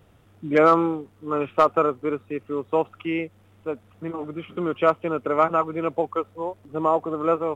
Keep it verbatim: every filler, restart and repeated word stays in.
гледам на нещата, разбира се, и философски. След миналогодишното ми участие на трева една година по-късно, за малко да вляза в